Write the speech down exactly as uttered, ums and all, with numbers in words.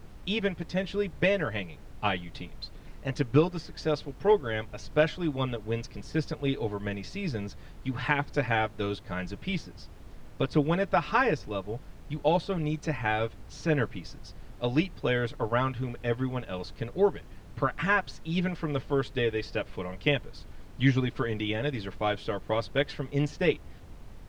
even potentially banner hanging I U teams. And to build a successful program, especially one that wins consistently over many seasons, you have to have those kinds of pieces. But to win at the highest level, you also need to have centerpieces, elite players around whom everyone else can orbit, perhaps even from the first day they step foot on campus. Usually for Indiana, these are five-star prospects from in-state.